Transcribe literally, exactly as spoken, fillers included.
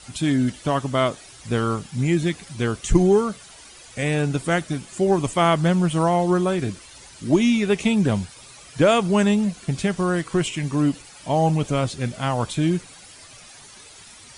to talk about their music, their tour, and the fact that four of the five members are all related. We the Kingdom, Dove-winning contemporary Christian group, on with us in hour two.